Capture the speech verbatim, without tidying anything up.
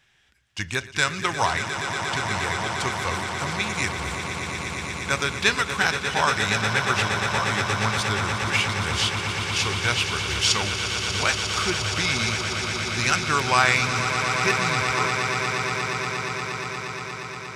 to get them the right to be able to vote immediately. Now, the Democratic Party and the members of the party are the ones that are pushing this so desperately. So what could be the underlying hidden purpose?